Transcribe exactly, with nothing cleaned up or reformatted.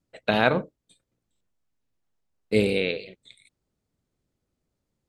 estar eh,